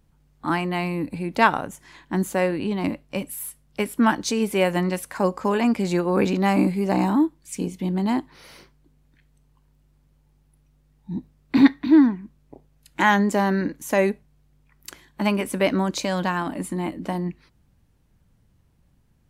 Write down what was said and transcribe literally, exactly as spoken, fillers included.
I know who does. And so, you know, it's it's much easier than just cold calling because you already know who they are. Excuse me a minute. And um, so I think it's a bit more chilled out, isn't it, than